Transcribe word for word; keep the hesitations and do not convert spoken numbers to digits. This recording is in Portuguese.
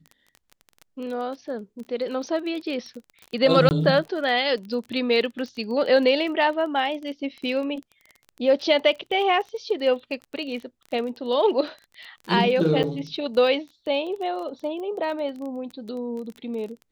Nossa, intere- não sabia disso. E demorou Aham. tanto, né, do primeiro pro segundo. Eu nem lembrava mais desse filme. E eu tinha até que ter reassistido. Eu fiquei com preguiça, porque é muito longo. Aí eu fui Então, assistir o dois sem ver, o- sem lembrar mesmo muito do, do primeiro.